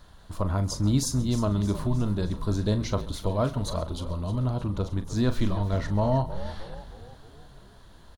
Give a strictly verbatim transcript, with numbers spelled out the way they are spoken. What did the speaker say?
von Hans Nießen jemanden gefunden, der die Präsidentschaft des Verwaltungsrates übernommen hat und das mit sehr viel Engagement